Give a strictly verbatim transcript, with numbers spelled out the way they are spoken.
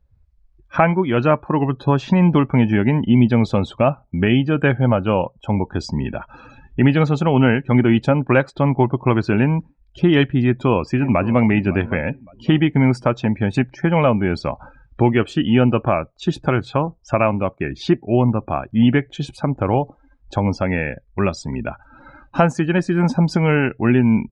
한국 여자 프로골프 신인 돌풍의 주역인 이미정 선수가 메이저 대회마저 정복했습니다. 이미정 선수는 오늘 경기도 이천 블랙스톤 골프클럽에서 열린 케이엘피지에이 투어 시즌 마지막 메이저 대회 케이비금융스타 챔피언십 최종 라운드에서 보기 없이 이 언더파 칠십 타를 쳐 사 라운드 합계 십오 언더파 이백칠십삼 타로 정상에 올랐습니다. 한 시즌에 시즌 삼 승을 올린